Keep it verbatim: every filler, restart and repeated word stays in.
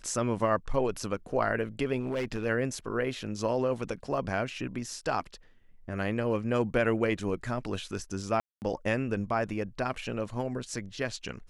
Some of our poets have acquired of giving way to their inspirations all over the clubhouse should be stopped, and I know of no better way to accomplish this desirable end than by the adoption of Homer's suggestion.